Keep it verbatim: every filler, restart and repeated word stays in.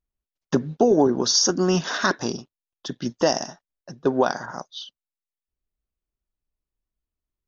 The boy was suddenly happy to be there at the warehouse.